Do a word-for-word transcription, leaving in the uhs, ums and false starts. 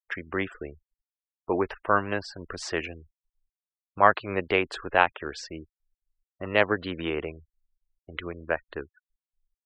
briefly, but with firmness and precision, marking the dates with accuracy, and never deviating into invective.